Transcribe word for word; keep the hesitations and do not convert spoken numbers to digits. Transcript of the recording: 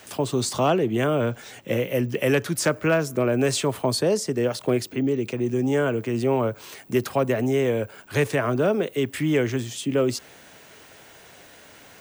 France australe, eh bien, euh, elle, elle a toute sa place dans la nation française. C'est d'ailleurs ce qu'ont exprimé les Calédoniens à l'occasion euh, des trois derniers euh, référendums. Et puis, euh, je suis là aussi